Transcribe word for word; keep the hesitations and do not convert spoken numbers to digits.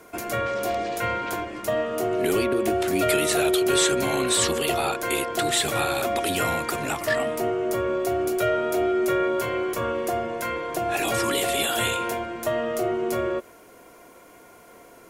Le rideau de pluie grisâtre de ce monde s'ouvrira et tout sera brillant comme l'argent. Alors vous les verrez.